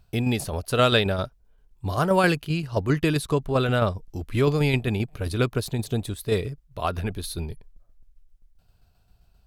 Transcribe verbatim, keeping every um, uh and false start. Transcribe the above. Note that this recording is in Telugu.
ఇన్ని సంవత్సరాలైనా, మానవాళికి హబుల్ టెలిస్కోప్ వలన ఉపయోగం ఏంటని ప్రజలు ప్రశ్నించడం చూస్తే బాధనిపిస్తుంది.